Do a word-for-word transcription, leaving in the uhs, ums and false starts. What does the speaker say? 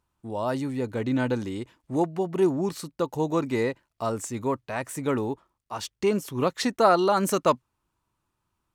ವಾಯವ್ಯ ಗಡಿನಾಡಲ್ಲಿ ಒಬ್ಬೊಬ್ರೇ ಊರ್ ಸುತ್ತಕ್ ಹೋಗೋರ್ಗೆ ಅಲ್ಲ್ ಸಿಗೋ ಟ್ಯಾಕ್ಸಿಗಳು ಅಷ್ಟೇನ್ ಸುರಕ್ಷಿತ ಅಲ್ಲ ಅನ್ಸತ್ತಪ್.